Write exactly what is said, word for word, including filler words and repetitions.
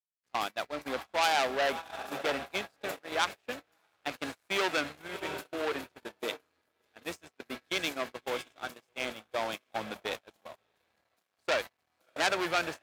time, that when we apply our legs, we get an instant reaction and can feel them moving forward into the bit. And this is the beginning of the horse's understanding going on the bit as well. So, now that we've understood